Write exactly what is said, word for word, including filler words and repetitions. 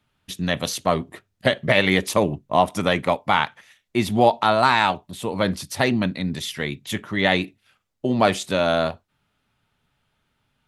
never spoke barely at all after they got back, is what allowed the sort of entertainment industry to create almost a